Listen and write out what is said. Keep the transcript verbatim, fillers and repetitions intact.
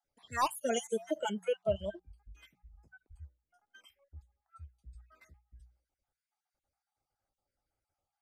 Case நுழையிறதுக்கு control பண்ணும்.